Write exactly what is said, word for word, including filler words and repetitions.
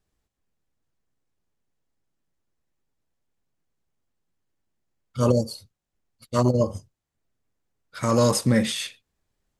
خلاص. خلاص. خلاص ماشي.